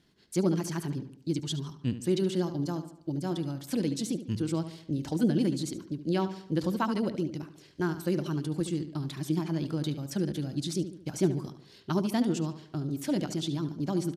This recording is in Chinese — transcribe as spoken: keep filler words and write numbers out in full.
结果呢，它其他产品业绩不是很好，嗯，所以这个是要我们叫我们叫这个策略的一致性，嗯、就是说你投资能力的一致性嘛，你你要你的投资发挥得稳定，对吧？那所以的话呢，就会去嗯、呃、查询一下它的一个这个策略的这个一致性表现如何。然后第三就是说，嗯、呃，你策略表现是一样的，你到底是